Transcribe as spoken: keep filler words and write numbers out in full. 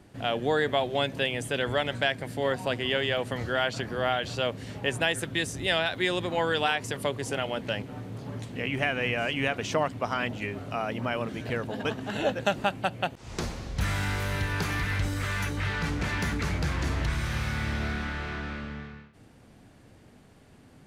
Uh, worry about one thing instead of running back and forth like a yo-yo from garage to garage. So it's nice to be, you know, be a little bit more relaxed and focusing on one thing. Yeah, you have a uh, you have a shark behind you. Uh, you might want to be careful. But